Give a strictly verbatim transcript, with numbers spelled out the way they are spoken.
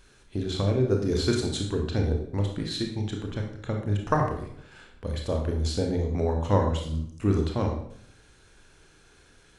He decided that the assistant superintendent must be seeking to protect the company's property by stopping the sending of more cars through the tunnel.